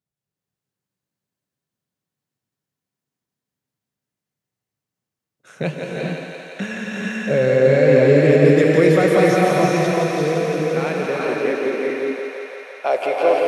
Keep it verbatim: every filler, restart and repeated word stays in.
É, e aí depois vai fazer uma roda de capoeira. Aqui que eu